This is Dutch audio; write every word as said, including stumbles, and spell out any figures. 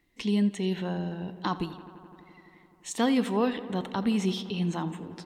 Cliënt even Abby. Stel je voor dat Abby zich eenzaam voelt.